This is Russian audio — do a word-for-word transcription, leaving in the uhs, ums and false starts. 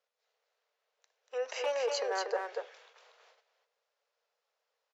Инфинити надо.